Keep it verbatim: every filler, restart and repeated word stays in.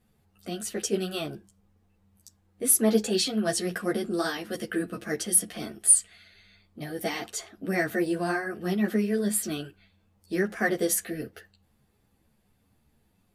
Thanks for tuning in. This meditation was recorded live with a group of participants. Know that wherever you are, whenever you're listening, you're part of this group.